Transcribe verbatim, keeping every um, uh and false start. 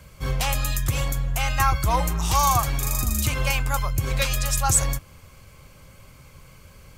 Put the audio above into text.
and E P, and now go hard. Kick game proper, nigga, you just lost it.